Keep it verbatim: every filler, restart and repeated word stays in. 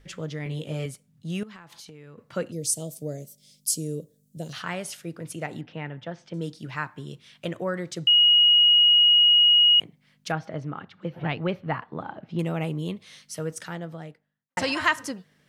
spiritual journey is you have to put your self-worth to the highest frequency that you can of just to make you happy in order to just as much with right. with that love. You know what I mean? So it's kind of like... So you have to